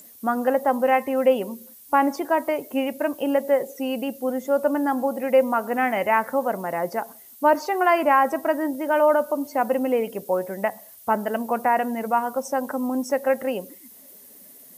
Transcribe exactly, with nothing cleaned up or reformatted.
മംഗലത്തമ്പുരാട്ടിയുടെയും പനച്ചിക്കാട്ട് കിഴിപ്രം ഇല്ലത്ത് C D Purushothaman നമ്പൂതിരിയുടെ മകനാണ് രാഘവവർമ്മ രാജ. വർഷങ്ങളായി രാജപ്രതിനിധികളോടൊപ്പം ശബരിമലയിലേക്ക് പോയിട്ടുണ്ട്. പന്തളം കൊട്ടാരം നിർവാഹക സംഘം മുൻ സെക്രട്ടറിയും